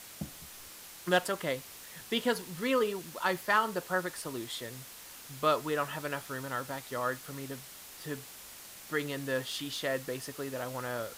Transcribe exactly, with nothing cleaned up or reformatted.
That's okay. Because really, I found the perfect solution, but we don't have enough room in our backyard for me to, to bring in the she shed, basically, that I want to